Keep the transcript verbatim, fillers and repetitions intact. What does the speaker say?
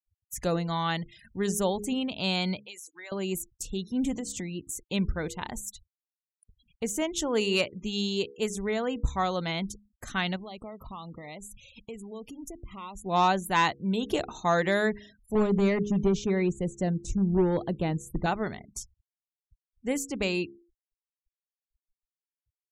going on, resulting in Israelis taking to the streets in protest. Essentially, the Israeli parliament, kind of like our Congress, is looking to pass laws that make it harder for their judiciary system to rule against the government. This debate